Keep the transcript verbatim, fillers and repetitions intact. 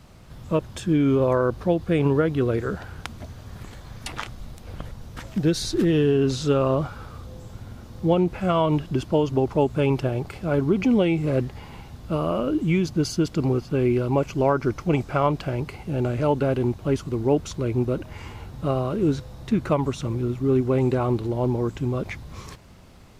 up to our propane regulator. This is a one pound disposable propane tank. I originally had uh, used this system with a, a much larger twenty pound tank, and I held that in place with a rope sling, but uh, it was too cumbersome. It was really weighing down the lawnmower too much.